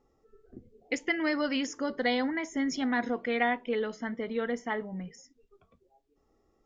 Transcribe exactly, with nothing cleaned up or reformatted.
Este nuevo disco trae una esencia más rockera que los anteriores álbumes.